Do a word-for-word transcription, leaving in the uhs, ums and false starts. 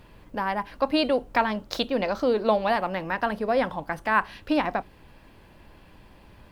ได้ได้ก็พี่ดูกำลังคิดอยู่เนี่ยก็คือลงไว้หลายตำแหน่งมากกำลังคิดว่าอย่างของกัสกาพี่อยากให้แบบ